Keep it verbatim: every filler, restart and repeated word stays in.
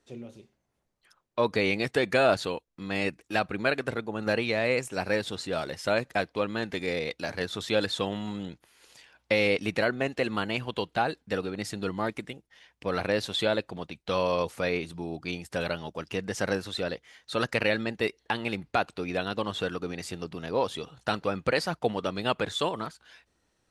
decirlo así. Ok, en este caso, me, la primera que te recomendaría es las redes sociales. Sabes que actualmente que las redes sociales son eh, literalmente el manejo total de lo que viene siendo el marketing por las redes sociales como TikTok, Facebook, Instagram o cualquier de esas redes sociales, son las que realmente dan el impacto y dan a conocer lo que viene siendo tu negocio, tanto a empresas como también a personas